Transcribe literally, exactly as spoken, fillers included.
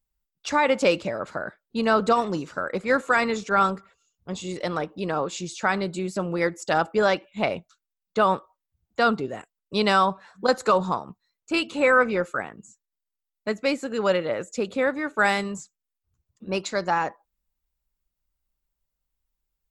try to take care of her. You know, don't leave her. If your friend is drunk and she's, and like, you know, she's trying to do some weird stuff, be like, hey, don't, don't do that. You know, let's go home. Take care of your friends. That's basically what it is. Take care of your friends. Make sure that